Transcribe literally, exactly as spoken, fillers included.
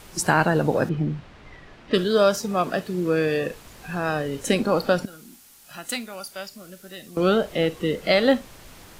starter, eller hvor er vi henne? Det lyder også som om, at du øh, har tænkt over spørgsmålene, har tænkt over spørgsmålene på den måde, at øh, alle